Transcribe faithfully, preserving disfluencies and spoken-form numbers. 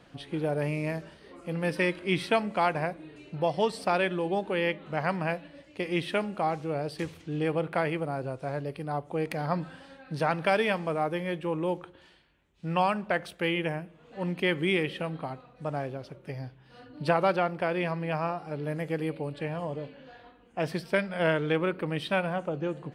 की जा रही हैं। इनमें से एक ई श्रम कार्ड है। बहुत सारे लोगों को एक वहम है कि ई श्रम कार्ड जो है सिर्फ लेबर का ही बनाया जाता है, लेकिन आपको एक अहम जानकारी हम बता देंगे, जो लोग नॉन टैक्स पेड हैं उनके भी ई श्रम कार्ड बनाए जा सकते हैं। ज़्यादा जानकारी हम यहाँ लेने के लिए पहुँचे हैं और असिस्टेंट लेबर कमिश्नर हैं प्रद्युत